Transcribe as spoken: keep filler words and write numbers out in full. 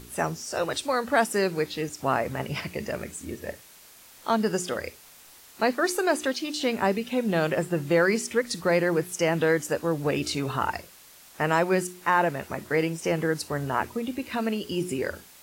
It sounds so much more impressive, which is why many academics use it. On to the story. My first semester teaching, I became known as the very strict grader with standards that were way too high. And I was adamant my grading standards were not going to become any easier.